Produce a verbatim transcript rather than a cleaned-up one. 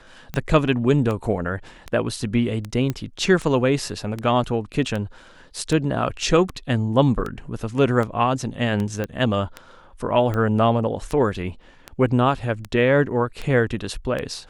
The coveted window corner that was to be a dainty, cheerful oasis in the gaunt old kitchen stood now choked and lumbered with a litter of odds and ends that Emma, for all her nominal authority, would not have dared or cared to displace.